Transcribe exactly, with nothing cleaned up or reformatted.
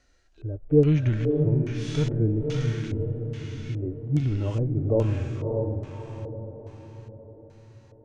La perruche de l'Ipoh peuple les les îles au nord-est de Bornéo.